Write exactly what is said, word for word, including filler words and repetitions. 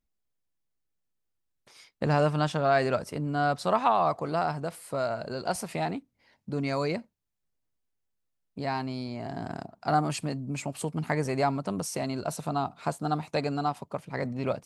الهدف اللي انا شغال عليه دلوقتي ان بصراحه كلها اهداف آه، للاسف يعني دنيويه. يعني آه، انا مش مد- مش مبسوط من حاجه زي دي عامه، بس يعني للاسف انا حاسس ان انا محتاج ان انا افكر في الحاجات دي دلوقتي.